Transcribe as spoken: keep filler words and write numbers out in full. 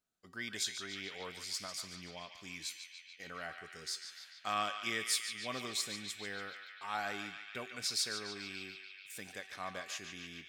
agree, disagree, or this is not something you want, please interact with this. Uh, it's one of those things where I don't necessarily think that combat should be